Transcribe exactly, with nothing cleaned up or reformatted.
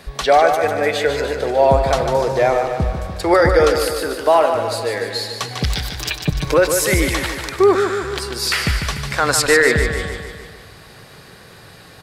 John's going to make sure to hit the wall and kind of roll it down to where it goes to the bottom of the stairs. Let's see. Whew. This is kind of scary.